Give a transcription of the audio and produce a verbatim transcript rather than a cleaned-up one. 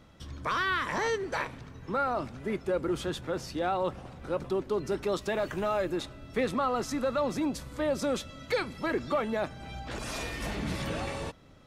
Vá, anda! Maldita bruxa espacial! Raptou todos aqueles teracnoides! Fez mal a cidadãos indefesos! Que vergonha!